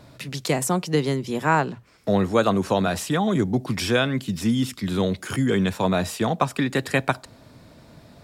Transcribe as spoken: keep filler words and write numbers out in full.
publications qui deviennent virales. On le voit dans nos formations. Il y a beaucoup de jeunes qui disent qu'ils ont cru à une information parce qu'elle était très partagée.